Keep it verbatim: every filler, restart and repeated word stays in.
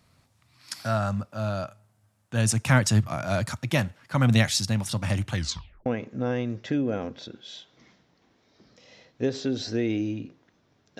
Um, uh, there's a character, uh, again, I can't remember the actress's name off the top of my head, who plays... zero point nine two ounces. This is the